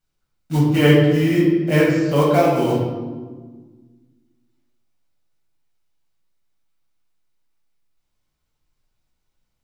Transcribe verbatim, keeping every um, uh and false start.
Porque aqui é só calor.